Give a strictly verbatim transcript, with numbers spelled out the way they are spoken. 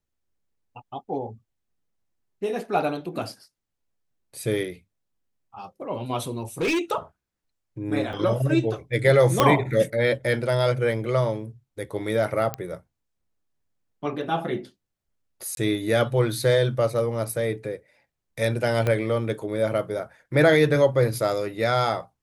Ah, pues, ¿tienes plátano en tu casa? Sí. Ah, pero vamos a hacer unos fritos. Mira, No, los fritos. porque es que los No, fritos eh, entran al renglón de comida rápida. porque está frito. Si ya por ser pasado un aceite, entran al renglón de comida rápida. Mira que yo tengo pensado ya.